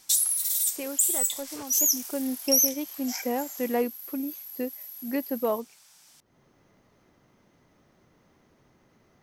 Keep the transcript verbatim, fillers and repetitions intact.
C'est aussi la troisième enquête du commissaire Eric Winter de la police de Göteborg.